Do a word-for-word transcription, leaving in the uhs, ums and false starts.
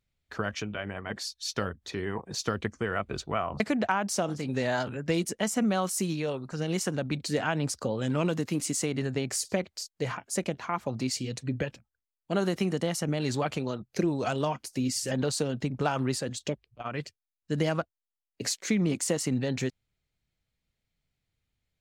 correction dynamics start to start to clear up as well. I could add something there. The S M L C E O, because I listened a bit to the earnings call, and one of the things he said is that they expect the second half of this year to be better. One of the things that S M L is working on through a lot this, and also I think Plum Research talked about it, that they have extremely excess inventory.